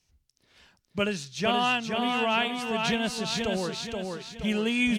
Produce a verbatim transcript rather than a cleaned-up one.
But as John, but as John writes the Genesis, Genesis story, story, story, he leaves